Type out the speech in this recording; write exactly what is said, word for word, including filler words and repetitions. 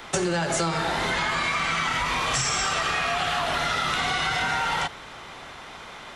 Listen to that song.